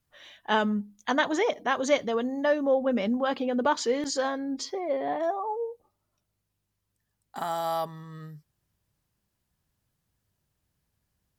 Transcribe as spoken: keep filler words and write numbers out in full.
Um, and that was it. That was it. There were no more women working on the buses until... Um...